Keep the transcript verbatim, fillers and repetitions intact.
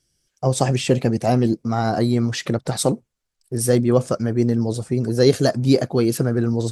او صاحب الشركه بيتعامل مع اي مشكله بتحصل، ازاي بيوفق ما بين الموظفين، ازاي يخلق بيئه كويسه ما بين الموظفين.